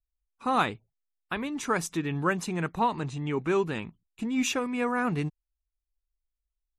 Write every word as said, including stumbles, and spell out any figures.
Hi, I'm interested in renting an apartment in your building. Can you show me around in